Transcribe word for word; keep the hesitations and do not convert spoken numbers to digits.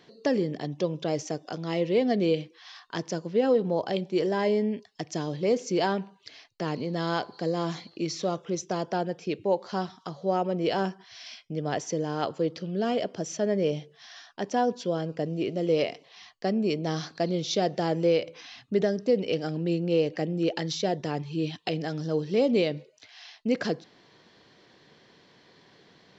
talin an tong trai sak angai reng ani achak viau emo ain ti lain a chaw hle si a tan ina kala Isua Krista ta na thi po kha a huam ani a nima sela voithum lai a phasan ani achang chuan kan ni na le kan ni na kanin sha dan le midang ten eng ang mi nge kan ni an sha dan hi ain ang hlo hle ni ni khat